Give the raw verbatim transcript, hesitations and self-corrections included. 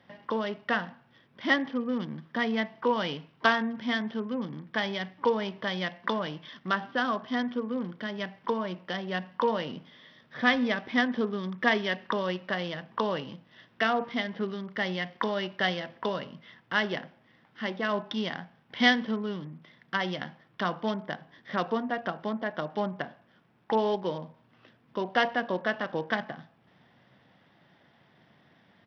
goy ka. Pantaloon, kayat goy. Ban pantaloon, kayat goy, kayat goy. Masao pantaloon, kayat goy, kayat goy. Chaya pantaloon, kayat goy, kayat goy. Gao pantaloon, kayat goy, kayat goy. Aya, hayao gia, pantaloon. Aya, kauponta, kauponta, kauponta, kauponta. Gogo, kokata, kokata, kokata.